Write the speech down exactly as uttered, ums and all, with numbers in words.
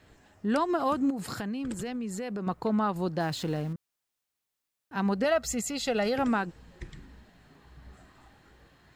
לא מאוד מובחנים זה מזה במקום העבודה שלהם. המודל הבסיסי של העיר המעגלית